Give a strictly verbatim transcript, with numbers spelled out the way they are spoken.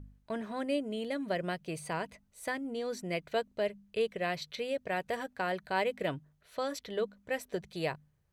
उन्होंने नीलम वर्मा के साथ सन न्यूज़ नेटवर्क पर एक राष्ट्रीय प्रातःकाल कार्यक्रम, फ़र्स्ट लुक प्रस्तुत किया।